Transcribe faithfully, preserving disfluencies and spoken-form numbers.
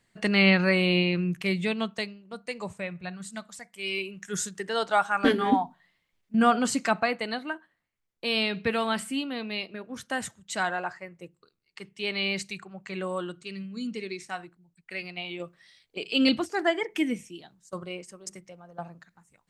tener eh, que yo no, ten- no tengo fe, en plan, no es una cosa que incluso intentando trabajarla Ujú. no, no, no soy capaz de tenerla, eh, pero aún así me, me- me gusta escuchar a la gente que tiene esto y como que lo, lo tienen muy interiorizado y como que creen en ello. Eh, en el podcast de ayer, ¿qué decían sobre, sobre este tema de la reencarnación?